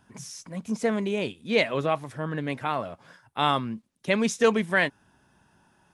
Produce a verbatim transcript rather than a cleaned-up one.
It's nineteen seventy-eight. Yeah, it was off of Herman and Mink Hollow. Um, can we still be friends?